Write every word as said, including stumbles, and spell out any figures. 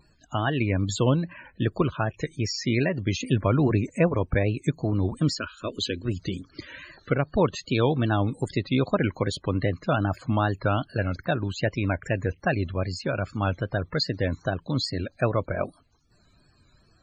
qal li hemm bżonn li kulħadd jissieled biex il-valuri Ewropej ikunu imsaħħa u segwiti. Fir-rapport tiegħu minn hawn u ftit ieħor il-korrispondent tagħna f'Malta Leonard Gallus jagħtina aktar dettalji dwar iż-żjara f'Malta tal-President tal-Kunsill Ewropew.